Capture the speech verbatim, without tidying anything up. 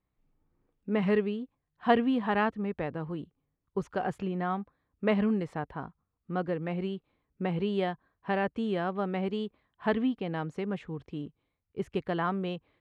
Mehrvi Heravi Herat میں پیدا ہوئی اس کا اصلی نام مہر النساء تھا مگر مہری مہریہ، ہراتیہ و مہری ہروی کے نام سے مشہور تھی اس کے کلام میں